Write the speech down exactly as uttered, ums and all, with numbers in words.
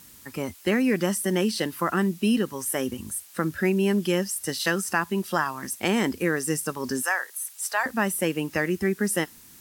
Market. They're your destination for unbeatable savings. From premium gifts to show-stopping flowers and irresistible desserts. Start by saving thirty-three percent